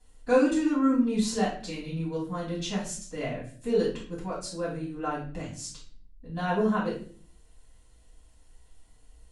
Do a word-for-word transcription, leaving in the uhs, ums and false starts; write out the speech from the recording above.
Go to the room you slept in, and you will find a chest there. Fill it with whatsoever you like best, and I will have it